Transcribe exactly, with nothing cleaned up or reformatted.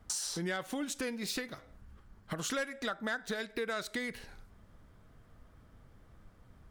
Men jeg er fuldstændig sikker. Har du slet ikke lagt mærke til alt det, der er sket?